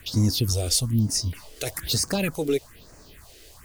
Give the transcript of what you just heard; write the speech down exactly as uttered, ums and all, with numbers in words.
něco v zásobnících. Tak Česká republika